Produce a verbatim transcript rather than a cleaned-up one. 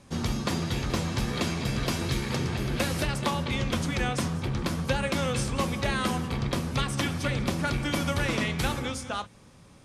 There's asphalt in between us that ain't gonna slow me down. My steel train cut through the rain, ain't nothing gonna stop.